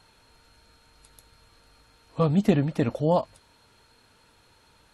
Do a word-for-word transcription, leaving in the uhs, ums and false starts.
うわ、見てる見てる、怖っ。